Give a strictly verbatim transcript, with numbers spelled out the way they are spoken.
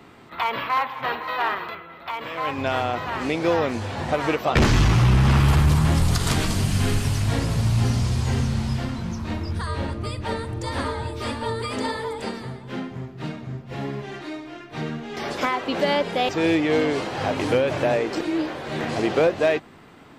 And have some fun. And, have and uh, some fun. mingle and have a bit of fun. Happy birthday to you. Happy birthday to you. Happy birthday.